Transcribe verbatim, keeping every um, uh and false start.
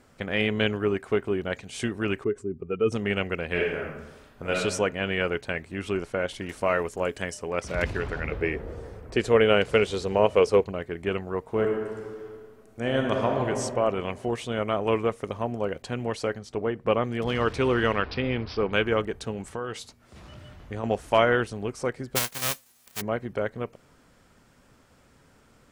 I can aim in really quickly and I can shoot really quickly, but that doesn't mean I'm going to hit him. And that's just like any other tank. Usually the faster you fire with light tanks, the less accurate they're going to be. T twenty-nine finishes him off. I was hoping I could get him real quick. And the Hummel gets spotted. Unfortunately, I'm not loaded up for the Hummel. I got ten more seconds to wait, but I'm the only artillery on our team, so maybe I'll get to him first. The Hummel fires and looks like he's backing up. He might be backing up.